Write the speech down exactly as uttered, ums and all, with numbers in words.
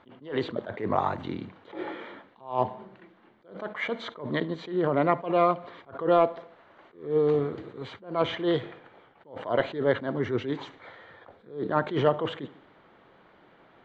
Měli jsme taky mládí. A to je tak všecko, mě nic jiného nenapadá, akorát e, jsme našli no, v archivech, nemůžu říct, nějaký žákovský